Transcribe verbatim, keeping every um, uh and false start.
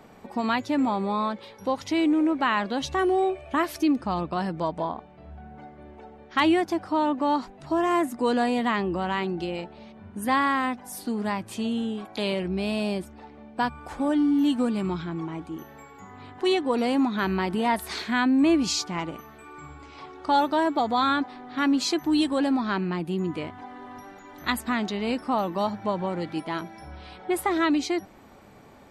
کمک مامان باغچه نونو برداشتم و رفتیم کارگاه بابا. حیاط کارگاه پر از گلای رنگارنگه، زرد، صورتی، قرمز و کلی گل محمدی. بوی گلای محمدی از همه بیشتره. کارگاه بابا هم همیشه بوی گل محمدی میده. از پنجره کارگاه بابا رو دیدم. مثل همیشه